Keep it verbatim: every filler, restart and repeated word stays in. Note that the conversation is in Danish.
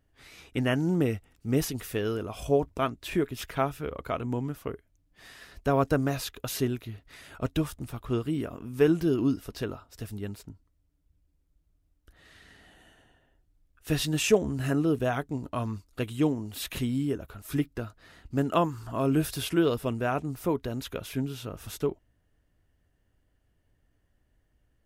En anden med messingfade eller hårdt brændt tyrkisk kaffe og kardemommefrø. Der var damask og silke, og duften fra krydderier væltede ud, fortæller Steffen Jensen. Fascinationen handlede hverken om regionens krige eller konflikter, men om at løfte sløret for en verden, få danskere syntes at forstå.